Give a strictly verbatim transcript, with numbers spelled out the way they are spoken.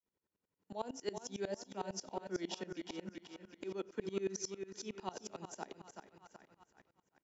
Once its U S plant's operation began, it would produce key parts on site.